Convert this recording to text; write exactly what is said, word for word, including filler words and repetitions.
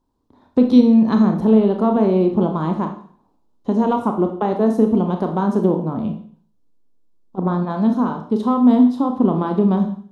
ไปกินอาหารทะเลแล้วก็ไปผลไม้ค่ะถ้าถ้าเราขับรถไปก็ซื้อผลไม้กลับบ้านสะดวกหน่อยประมาณนั้นนะคะคือชอบไหมชอบผลไม้ด้วยไหม